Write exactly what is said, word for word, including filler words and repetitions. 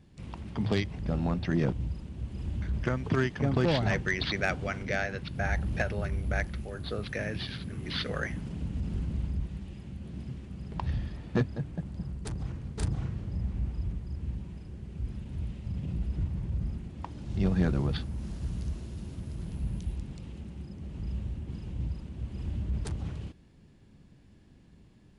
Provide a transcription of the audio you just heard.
Complete. Gun one three up. Gun three complete. Sniper, you see that one guy that's back pedaling back towards those guys? He's gonna be sorry. You'll hear the whistle.